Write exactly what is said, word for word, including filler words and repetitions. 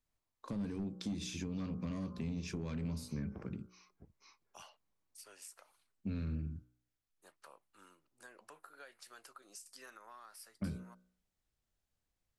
かなり大きい市場なのかなって印象はありますね、やっぱり。あ、そうですか。うん。やっぱ、うん。なんか僕が一番特に好きなのは、最近は、はい、